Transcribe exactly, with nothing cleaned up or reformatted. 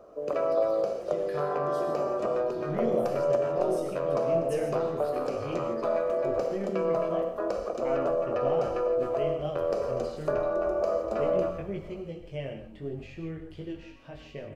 Everything they can to ensure Kiddush Hashem.